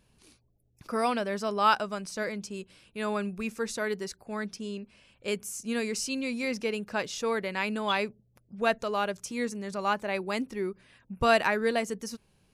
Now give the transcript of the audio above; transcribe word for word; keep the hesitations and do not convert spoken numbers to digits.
Corona, there's a lot of uncertainty. You know, when we first started this quarantine, it's, you know, your senior year is getting cut short. And I know I wept a lot of tears and there's a lot that I went through. But I realized that this was